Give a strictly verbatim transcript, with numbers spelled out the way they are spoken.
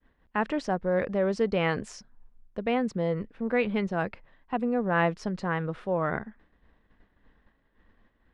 After supper there was a dance, the bandsmen from Great Hintock having arrived some time before.